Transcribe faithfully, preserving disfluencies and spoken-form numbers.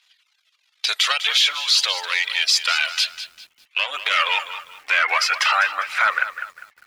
The traditional story is that long ago there was a time of famine.